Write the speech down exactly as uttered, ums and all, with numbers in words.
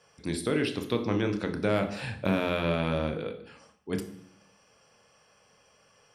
истории, что в тот момент, когда э,